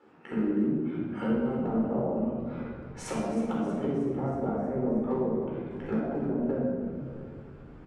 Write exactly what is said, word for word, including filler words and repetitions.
ถือใช้มาตราสองสองสารที่พิพากษาให้ลงโทษและผู้ดำเนิน